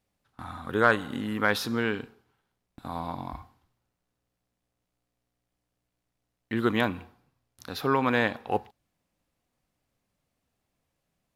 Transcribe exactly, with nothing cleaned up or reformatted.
어, 우리가 이 말씀을 어, 읽으면 솔로몬의 업